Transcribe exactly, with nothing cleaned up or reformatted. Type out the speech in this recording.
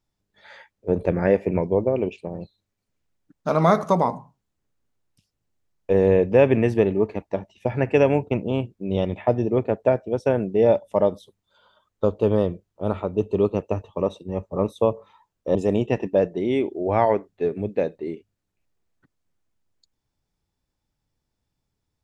طب انت معايا في الموضوع ده ولا مش معايا؟ انا معاك طبعا. آه، ده بالنسبة للوجهة بتاعتي، فاحنا كده ممكن ايه يعني نحدد الوجهة بتاعتي مثلا اللي هي فرنسا. طب تمام، انا حددت الوجهة بتاعتي خلاص ان هي فرنسا. آه، ميزانيتي هتبقى قد ايه وهقعد مدة قد ايه؟